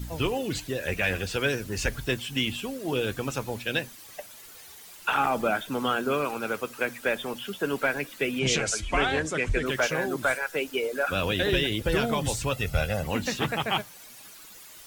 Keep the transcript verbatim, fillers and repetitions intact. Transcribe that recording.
douze? Qui, elle recevait, mais ça coûtait-tu des sous? Euh, comment ça fonctionnait? Ah, ben à ce moment-là, on n'avait pas de préoccupation dessus. C'était nos parents qui payaient. J'imagine que, que nos, parents, nos parents payaient. Là. Ben oui, ils hey, payent, ils payent encore pour toi, tes parents. On le sait.